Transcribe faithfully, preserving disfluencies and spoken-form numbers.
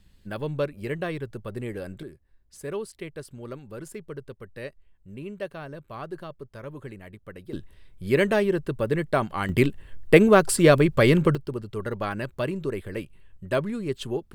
November இரண்டாயிரத்து பதினேழு அன்று செரோஸ்டேட்டஸ் மூலம் வரிசைப்படுத்தப்பட்ட நீண்டகால பாதுகாப்புத் தரவுகளின் அடிப்படையில், இரண்டாயிரத்து பதினெட்டாம் ஆண்டில் டெங்வாக்ஸியாவை பயன்படுத்துவது தொடர்பான பரிந்துரைகளை டபிள்யூஎச்ஓ